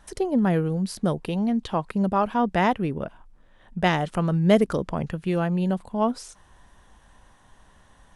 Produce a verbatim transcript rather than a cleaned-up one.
sitting in my room smoking and talking about how bad we were. Bad from a medical point of view, I mean, of course.